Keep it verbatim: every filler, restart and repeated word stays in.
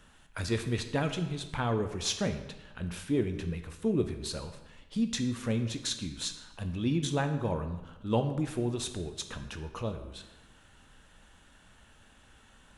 As if misdoubting his power of restraint and fearing to make a fool of himself, he too frames excuse and leaves Llangorren long before the sports come to a close.